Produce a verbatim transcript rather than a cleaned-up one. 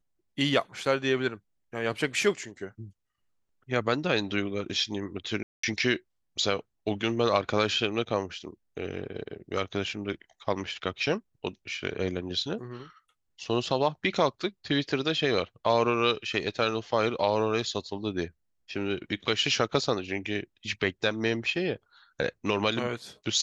iyi yapmışlar diyebilirim. Yani yapacak bir şey yok çünkü. Ya ben de aynı duygular içindeyim. Ötürü- Çünkü mesela o gün ben arkadaşlarımla kalmıştım. Ee, bir arkadaşımla kalmıştık akşam. O işte eğlencesine. Hı hı. Sonra sabah bir kalktık. Twitter'da şey var. Aurora şey Eternal Fire Aurora'ya satıldı diye. Şimdi ilk başta şaka sandı çünkü hiç beklenmeyen bir şey ya. Hani normalde Evet. bu